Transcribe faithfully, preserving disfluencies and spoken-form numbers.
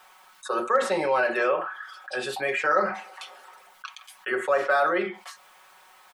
So the first thing you want to do is just make sure that your flight battery